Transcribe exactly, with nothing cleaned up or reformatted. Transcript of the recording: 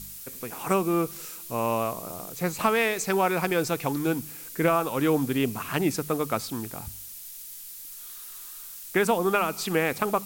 또 여러 그 어, 사회 생활을 하면서 겪는 그러한 어려움들이 많이 있었던 것 같습니다. 그래서 어느 날 아침에 창밖